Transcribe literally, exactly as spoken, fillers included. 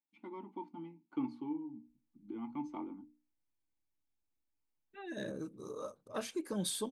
Acho que agora o povo também cansou, deu uma cansada, né? É, acho que cansou